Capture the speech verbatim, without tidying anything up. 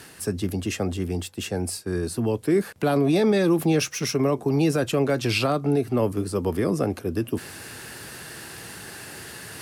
dziewięćdziesiąt dziewięć tysięcy złotych. Planujemy również w przyszłym roku nie zaciągać żadnych nowych zobowiązań, kredytów.